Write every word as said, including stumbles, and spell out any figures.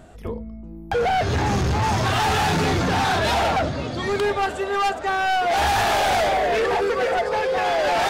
Suguni masih lewat kan?